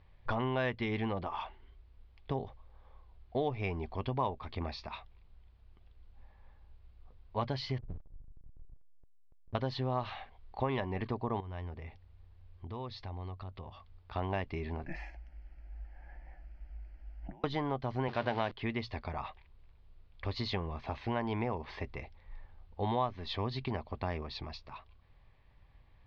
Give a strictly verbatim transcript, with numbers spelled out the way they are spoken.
考えているのだ。と王兵に言葉をかけました。私です。私は今夜寝るところもないので、どうしたものかと考えているのです。老人の尋ね方が急でしたから、年春はさすがに目を伏せて、思わず正直な答えをしました。